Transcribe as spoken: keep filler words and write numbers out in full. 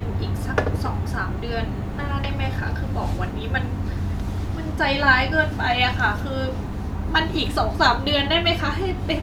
อีกสักสองสามเดือนหน้าได้ไหมคะคือบอกวันนี้มันมันใจร้ายเกินไปอะค่ะคือมันอีกสองสามเดือนได้ไหมคะให้เป็น